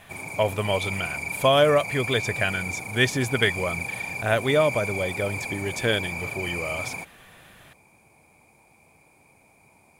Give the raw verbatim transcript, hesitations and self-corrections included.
of the modern man. Fire up your glitter cannons. This is the big one. Uh, we are, by the way, going to be returning before you ask.